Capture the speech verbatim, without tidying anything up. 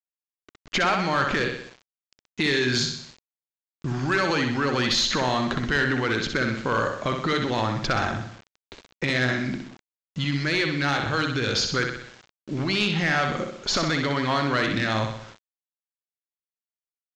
job market is really, really strong compared to what it's been for a good long time. And you may have not heard this, but we have something going on right now